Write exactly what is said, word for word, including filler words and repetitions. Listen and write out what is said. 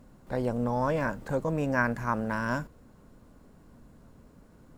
แต่อย่างน้อยอ่ะเธอก็มีงานทำนะ